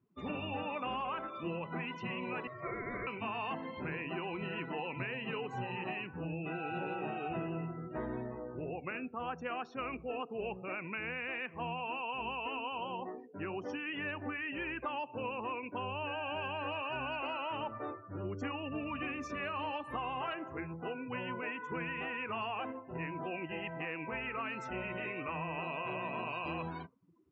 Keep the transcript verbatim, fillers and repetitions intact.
出来，我最亲爱的人啊，没有你我没有幸福。我们大家生活多很美好，有时也会遇到风暴。不久乌云消散，春风微微吹来，天空一片蔚蓝晴朗。